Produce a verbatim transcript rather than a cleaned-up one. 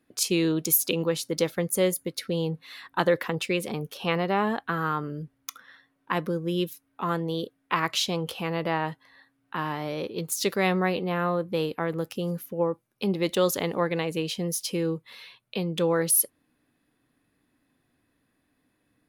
to distinguish the differences between other countries and Canada. Um, I believe on the Action Canada uh, Instagram right now, they are looking for individuals and organizations to endorse